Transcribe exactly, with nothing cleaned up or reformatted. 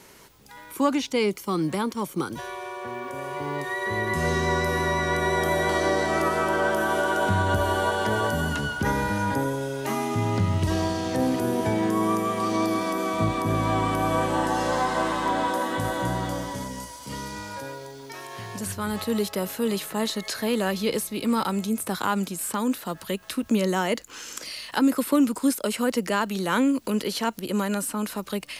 Vorgestellt von Bernd Hoffmann. Das war natürlich der völlig falsche Trailer. Hier ist wie immer am Dienstagabend die Soundfabrik. Tut mir leid. Am Mikrofon begrüßt euch heute Gabi Lang und ich habe wie immer in der Soundfabrik